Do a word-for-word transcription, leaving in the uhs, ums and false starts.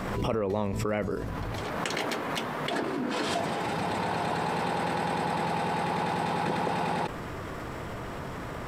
putter along forever.